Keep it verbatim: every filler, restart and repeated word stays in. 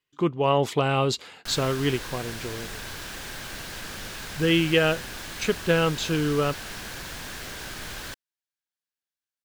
good wildflowers, so really quite enjoyable. The uh, trip down to uh,